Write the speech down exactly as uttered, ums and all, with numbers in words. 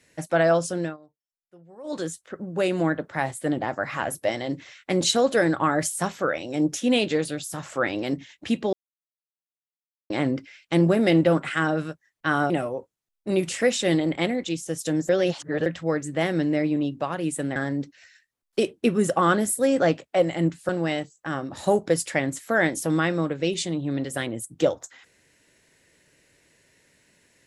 but I also know the world is pr- way more depressed than it ever has been. And, and children are suffering and teenagers are suffering and people and, and women don't have, uh, you know, nutrition and energy systems really geared towards them and their unique bodies. And, and it, it was honestly like, and, and fun with um, hope is transference. So my motivation in human design is guilt.